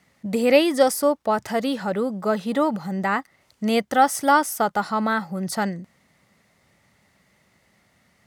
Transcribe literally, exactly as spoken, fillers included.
धेरैजसो पथरीहरू गहिरोभन्दा नेत्रश्ल सतहमा हुन्छन्।